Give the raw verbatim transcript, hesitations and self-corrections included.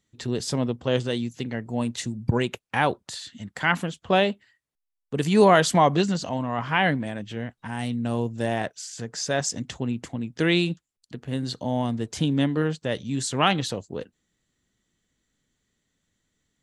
to it, some of the players that you think are going to break out in conference play. But if you are a small business owner or a hiring manager, I know that success in twenty twenty-three depends on the team members that you surround yourself with.